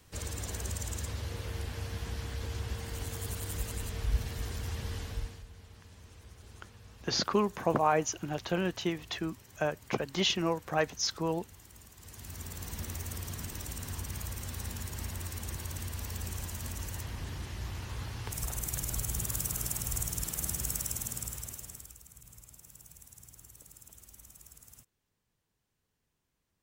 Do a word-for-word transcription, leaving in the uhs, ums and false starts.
The school provides an alternative to a traditional private school.